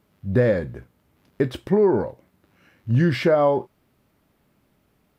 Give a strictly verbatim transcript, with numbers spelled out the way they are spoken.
dead. It's plural. You shall